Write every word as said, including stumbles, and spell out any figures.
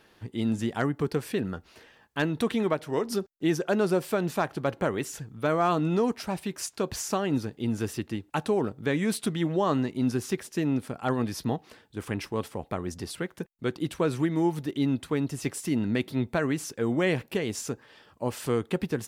in the Harry Potter film. And talking about roads is another fun fact about Paris. There are no traffic stop signs in the city at all. There used to be one in the sixteenth arrondissement, the French word for Paris district, but it was removed in twenty sixteen, making Paris a rare case of a capital